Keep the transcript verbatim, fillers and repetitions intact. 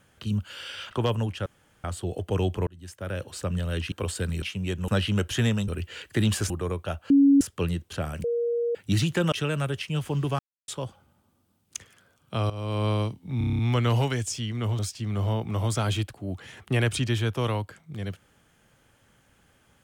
kým taková vnoučata jsou oporou pro lidi staré, osamělé, žijí pro seniory. Jednou snažíme přinejmenším, kterým se do roka splnit přání. Jiří, ten čele nadačního fondu vám co? Uh, mnoho věcí, mnoho hostí, mnoho, mnoho zážitků. Mně nepřijde, že je to rok. Mně nepřijde